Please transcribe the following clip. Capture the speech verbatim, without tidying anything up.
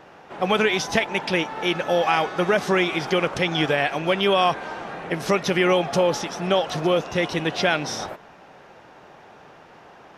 And whether it is technically in or out, the referee is going to ping you there. And when you are in front of your own post, it's not worth taking the chance.